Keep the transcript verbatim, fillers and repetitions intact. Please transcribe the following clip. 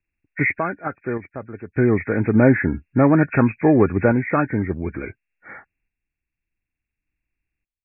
Despite Uckfield's public appeals for information, no one had come forward with any sightings of Woodley.